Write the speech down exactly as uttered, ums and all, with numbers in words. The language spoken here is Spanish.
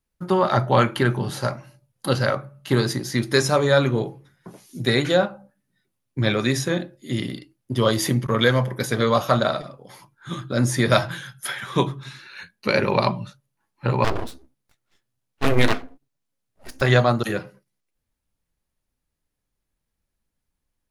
a cualquier cosa. O sea, quiero decir, si usted sabe algo de ella, me lo dice y yo ahí sin problema porque se me baja la, la ansiedad. Pero, pero vamos, pero vamos. Mira, está llamando ya.